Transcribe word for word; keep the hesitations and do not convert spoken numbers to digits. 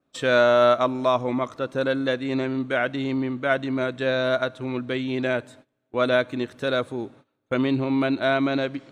شاء الله ما اقتتل الذين من بعدهم من بعد ما جاءتهم البينات ولكن اختلفوا فمنهم من آمن